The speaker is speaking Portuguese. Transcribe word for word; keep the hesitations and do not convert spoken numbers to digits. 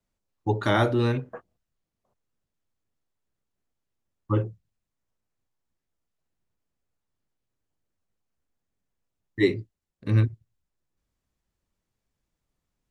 Focado, né? Pode ser. Uhum.